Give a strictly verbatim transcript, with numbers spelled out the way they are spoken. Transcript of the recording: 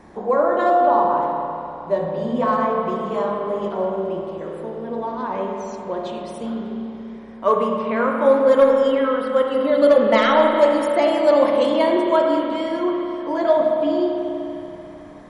The Word of God, the B I B L E O, be careful little eyes, what you see. Oh, be careful little ears, what you hear, little mouth, what you say, little hands, what you do, little feet.